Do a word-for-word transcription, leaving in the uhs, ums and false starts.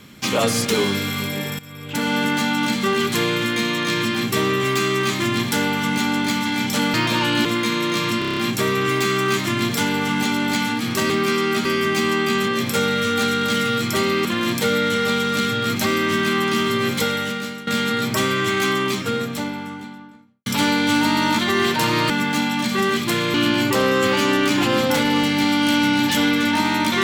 Just do.